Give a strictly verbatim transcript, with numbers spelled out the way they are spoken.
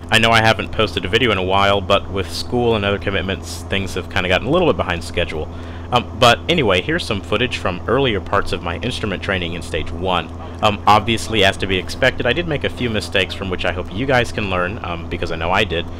I know I haven't posted a video in a while, but with school and other commitments, things have kind of gotten a little bit behind schedule. Um, but anyway, here's some footage from earlier parts of my instrument training in Stage one. Um, obviously, as to be expected, I did make a few mistakes from which I hope you guys can learn, um, because I know I did.